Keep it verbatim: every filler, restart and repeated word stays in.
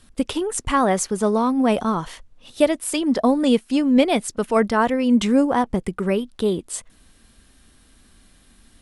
The king's palace was a long way off, yet it seemed only a few minutes before Dotterine drew up at the great gates.